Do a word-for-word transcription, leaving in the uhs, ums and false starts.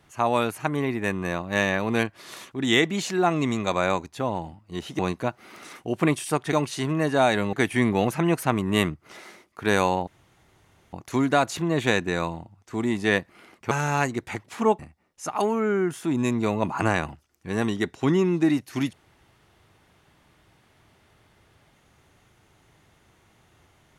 사월 삼일이 됐네요. 예, 오늘 우리 예비 신랑님인가 봐요. 그쵸? 예, 희귀 보니까 오프닝 출석 최경 씨 힘내자 이런 거 주인공 삼육삼이 님. 그래요. 어, 둘 다 힘내셔야 돼요. 둘이 이제 아, 이게 백 퍼센트 싸울 수 있는 경우가 많아요. 왜냐면 이게 본인들이 둘이